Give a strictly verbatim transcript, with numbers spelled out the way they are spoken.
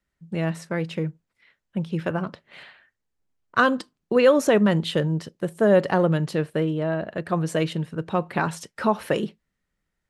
Yes, very true. Thank you for that. And we also mentioned the third element of the uh, conversation for the podcast, coffee.